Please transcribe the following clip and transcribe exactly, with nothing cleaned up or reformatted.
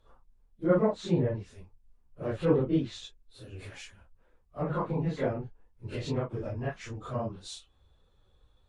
You have not seen anything, but I've killed a beast, said Lukashka, uncocking his gun and getting up with unnatural calmness.